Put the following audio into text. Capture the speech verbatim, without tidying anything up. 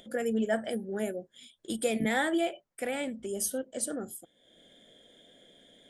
tu credibilidad en juego y que nadie crea en ti, eso, eso no es fácil.